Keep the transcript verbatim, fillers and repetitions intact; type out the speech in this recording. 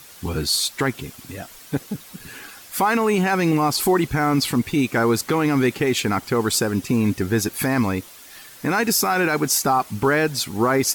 was striking. Yeah. Finally, having lost forty pounds from peak, I was going on vacation October seventeenth to visit family, and I decided I would stop breads, rice,